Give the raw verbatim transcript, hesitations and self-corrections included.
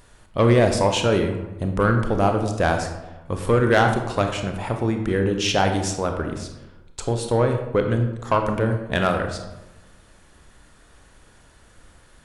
Oh yes, I'll show you. And Byrne pulled out of his desk a photographic collection of heavily bearded, shaggy celebrities. Tolstoy, Whitman, Carpenter, and others.